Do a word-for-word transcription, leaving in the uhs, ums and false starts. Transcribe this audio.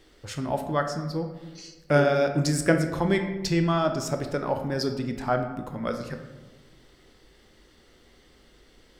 schon aufgewachsen und so. Äh, und dieses ganze Comic-Thema, das habe ich dann auch mehr so digital mitbekommen. Also ich habe